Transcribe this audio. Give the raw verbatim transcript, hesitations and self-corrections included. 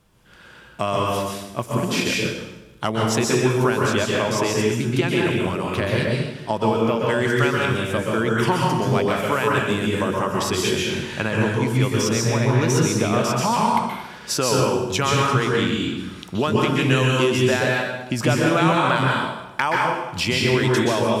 of a friendship. I won't say that we're friends yet, but I'll say it's the beginning of one, okay? Although it felt very friendly, it felt very comfortable like a friend at the end of our conversation. And I hope you feel the same way listening to us talk. So, John Craigie, one thing to note is that he's got a new album out, out January twelfth.